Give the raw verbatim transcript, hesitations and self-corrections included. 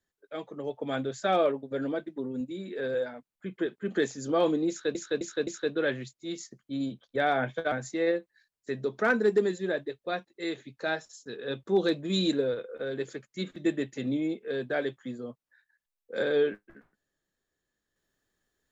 Donc, nous recommandons ça au gouvernement du Burundi, euh, plus, plus précisément au ministre, ministre, ministre de la Justice qui, qui a un financier, c'est de prendre des mesures adéquates et efficaces euh, pour réduire euh, l'effectif des détenus euh, dans les prisons. Euh,